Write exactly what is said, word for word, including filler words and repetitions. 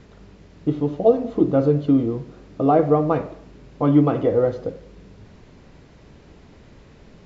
if a falling fruit doesn't kill you a live round might or you might get arrested